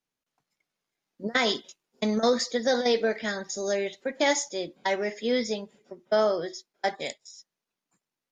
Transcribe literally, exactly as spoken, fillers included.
Knight and most of the Labour councillors protested by refusing to propose budgets.